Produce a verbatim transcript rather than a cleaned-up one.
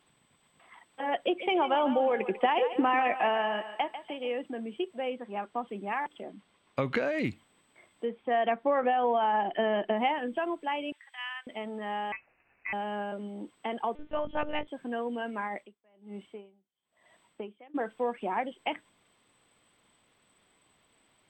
Uh, ik zing al wel een behoorlijke tijd, maar uh, echt serieus met muziek bezig, ja, pas een jaartje. Oké. Okay. Dus uh, daarvoor wel uh, uh, uh, een zangopleiding gedaan en, uh, um, en altijd wel zanglessen genomen, maar ik ben nu sinds december vorig jaar, dus echt